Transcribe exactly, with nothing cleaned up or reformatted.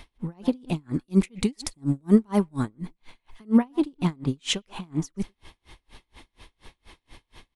Raggedy Ann introduced them one by one, and Raggedy Andy shook hands with